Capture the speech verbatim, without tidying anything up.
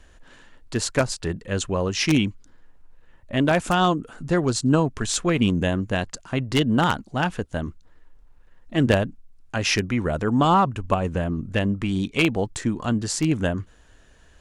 disgusted as well as she, and I found there was no persuading them that I did not laugh at them, and that I should be rather mobbed by them than be able to undeceive them.